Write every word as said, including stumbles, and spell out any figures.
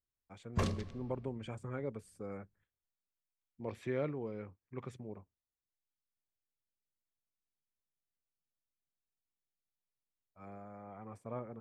عشان الاتنين برضو مش احسن حاجه، بس آه، مارسيال ولوكاس مورا. آه انا صراحه انا